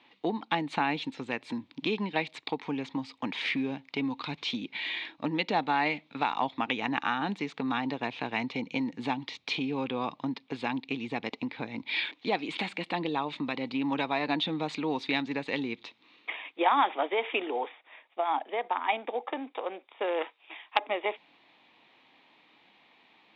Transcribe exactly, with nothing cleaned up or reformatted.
um ein Zeichen zu setzen gegen Rechtspopulismus und für Demokratie. Und mit dabei war auch Marianne Arndt, sie ist Gemeindereferentin in Sankt Theodor und Sankt Elisabeth in Köln. Ja, wie ist das gestern gelaufen bei der Demo? Da war ja ganz schön was los. Wie haben Sie das erlebt? Ja, es war sehr viel los. Es war sehr beeindruckend und äh, hat mir sehr